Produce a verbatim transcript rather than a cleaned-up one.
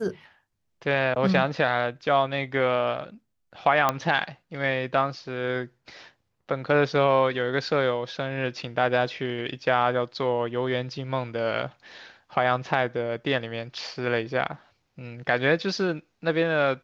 对，我嗯，想起来了，叫那个淮扬菜，因为当时本科的时候有一个舍友生日，请大家去一家叫做游园惊梦的淮扬菜的店里面吃了一下，嗯，感觉就是那边的